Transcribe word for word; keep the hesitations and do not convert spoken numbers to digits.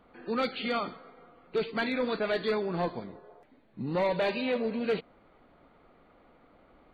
اونا کیان؟ دشمنی رو متوجه اونها کنید. مابقی وجودش